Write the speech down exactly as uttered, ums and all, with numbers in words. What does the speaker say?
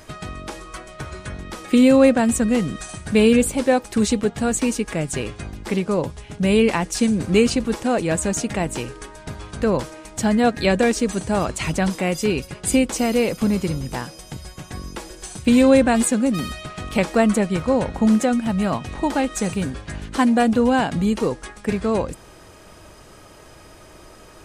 브이오에이 방송은 매일 새벽 두 시부터 세 시까지, 그리고 매일 아침 네 시부터 여섯 시까지, 또 저녁 여덟 시부터 자정까지 세 차례 보내드립니다. 브이오에이 방송은 객관적이고 공정하며 포괄적인 한반도와 미국, 그리고